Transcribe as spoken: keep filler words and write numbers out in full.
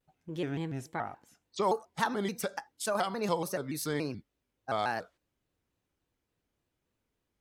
giving him his props. So how many? T- so how many hosts have you seen? Uh,